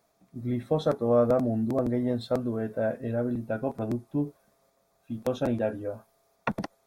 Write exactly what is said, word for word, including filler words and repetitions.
Glifosatoa da munduan gehien saldu eta erabilitako produktu fitosanitarioa.